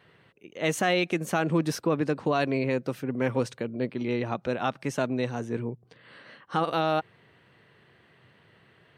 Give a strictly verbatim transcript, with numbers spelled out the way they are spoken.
ऐसा एक इंसान हूँ जिसको अभी तक हुआ नहीं है, तो फिर मैं होस्ट करने के लिए यहाँ पर आपके सामने हाजिर हूँ। हाँ,